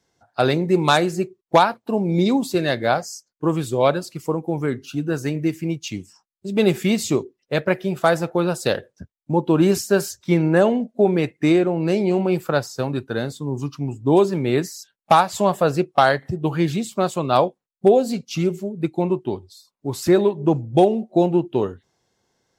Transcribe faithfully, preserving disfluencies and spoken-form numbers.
além de mais de quatro mil C N Hs provisórias que foram convertidas em definitivo. Esse benefício é para quem faz a coisa certa. Motoristas que não cometeram nenhuma infração de trânsito nos últimos doze meses passam a fazer parte do Registro Nacional Positivo de Condutores, o selo do bom condutor.